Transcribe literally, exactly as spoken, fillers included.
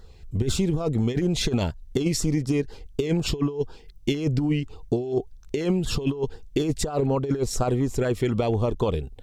বেশিরভাগ মেরিন সেনা এই সিরিজের এম ষোলো এ দুই ও এম ষোলো এ চার মডেলের সার্ভিস রাইফেল ব্যবহার করেন